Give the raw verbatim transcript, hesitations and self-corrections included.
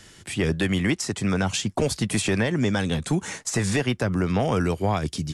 Puis deux mille huit, c'est une monarchie constitutionnelle, mais malgré tout, c'est véritablement le roi qui dit.